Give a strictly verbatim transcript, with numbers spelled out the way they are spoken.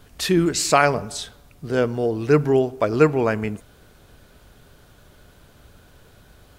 to silence the more liberal, by liberal I mean